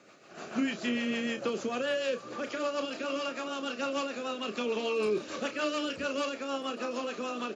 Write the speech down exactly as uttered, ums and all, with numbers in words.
Luisito Suárez acaba de marcar el gol, acaba de marcar el gol, acaba de marcar el gol, acaba de marcar el gol, acaba de marcar el gol, acaba de marcar